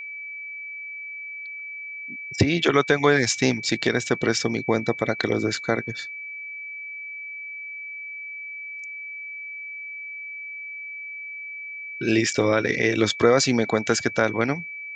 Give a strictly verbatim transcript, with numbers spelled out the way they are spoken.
Sí, yo lo tengo en Steam. Si quieres te presto mi cuenta para que los descargues. Listo, vale. Eh, los pruebas y me cuentas qué tal. Bueno.